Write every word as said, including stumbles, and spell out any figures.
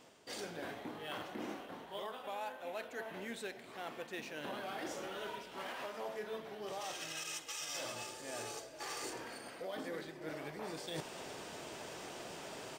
In there. Yeah. Dorkbot electric music competition. Oh, nice. Oh, okay, don't pull it off. Yeah. Oh, I see what you're doing the same.